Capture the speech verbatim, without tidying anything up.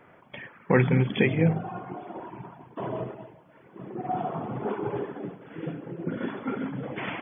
What is the mistake here?